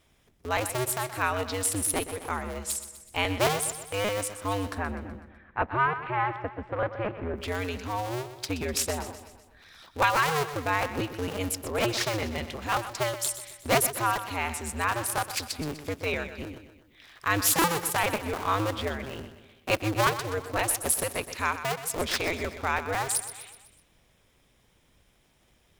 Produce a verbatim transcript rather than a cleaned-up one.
licensed psychologists and sacred artists, and this is Homecoming, a podcast to facilitate your journey home to yourself. While I will provide weekly inspiration and mental health tips, this podcast is not a substitute for therapy. I'm so excited you're on the journey. If you want to request specific topics or share your progress,